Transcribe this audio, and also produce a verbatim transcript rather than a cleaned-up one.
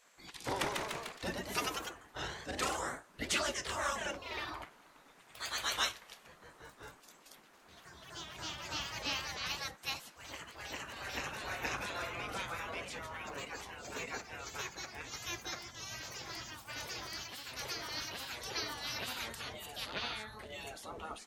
The, the, the, the door! Did you leave the door open? Wait, wait, wait. Yeah, sometimes.